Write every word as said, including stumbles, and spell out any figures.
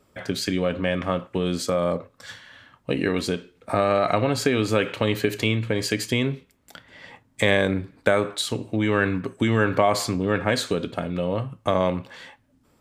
active citywide manhunt was, uh, what year was it? Uh, I want to say it was like twenty fifteen, twenty sixteen. And that's, we were in, we were in Boston. We were in high school at the time, Noah. Um,